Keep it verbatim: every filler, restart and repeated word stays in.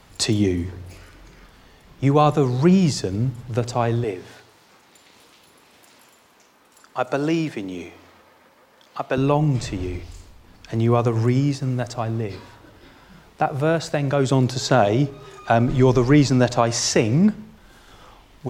to you. You are the reason that I live. I believe in you. I belong to you. And you are the reason that I live. That verse then goes on to say, um, you're the reason that I sing,